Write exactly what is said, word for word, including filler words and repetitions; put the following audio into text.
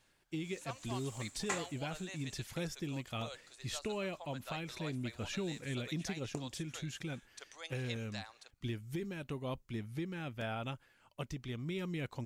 ikke er blevet håndteret, i hvert fald i en tilfredsstillende grad. Historier om fejlslagen migration eller integration til Tyskland øh, bliver ved med at dukke op, bliver ved med at være der, og det bliver mere og mere konkret.